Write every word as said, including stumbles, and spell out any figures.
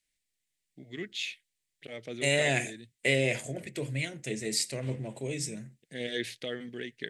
O Groot, pra fazer o carro É, dele. é Rompe Tormentas, é Storm alguma coisa? É Stormbreaker.